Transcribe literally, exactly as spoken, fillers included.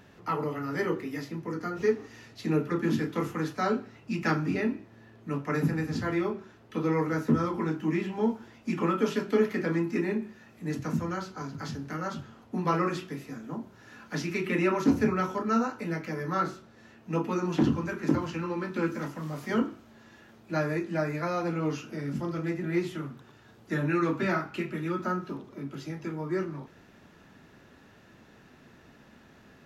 agroganadero, que ya es importante, sino el propio sector forestal, y también nos parece necesario todo lo relacionado con el turismo y con otros sectores que también tienen en estas zonas asentadas un valor especial, ¿no? Así que queríamos hacer una jornada en la que además no podemos esconder que estamos en un momento de transformación. La, de, la llegada de los eh, fondos Next Generation de la Unión Europea, que peleó tanto el presidente del gobierno,